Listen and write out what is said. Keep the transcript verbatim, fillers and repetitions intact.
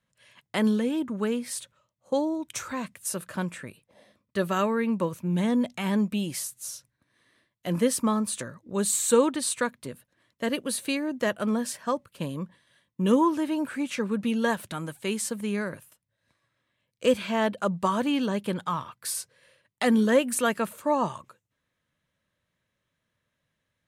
and laid waste whole tracts of country, devouring both men and beasts. And this monster was so destructive that it was feared that unless help came, no living creature would be left on the face of the earth. It had a body like an ox and legs like a frog.